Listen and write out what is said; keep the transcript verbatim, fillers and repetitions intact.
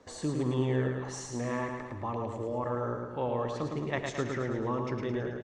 a souvenir, a snack, a bottle of water, or something extra during lunch or dinner.